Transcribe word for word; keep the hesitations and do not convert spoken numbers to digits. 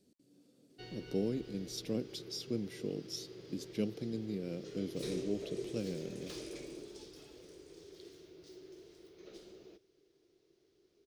A boy in striped swim shorts is jumping in the air over a water play area.